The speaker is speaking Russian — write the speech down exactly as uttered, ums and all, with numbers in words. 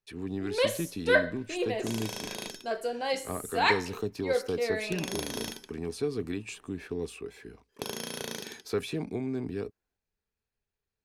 В университете я любил читать умные книжки. Nice а когда захотел стать совсем умным, принялся за греческую философию. Совсем умным я